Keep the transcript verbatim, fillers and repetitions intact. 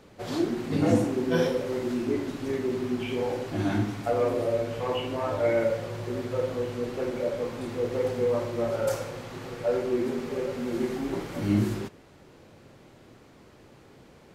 Alors, euh, franchement, euh, félicitations sur le fait que la sortie de cette séance-là, euh, avec les autres qui nous écoutent.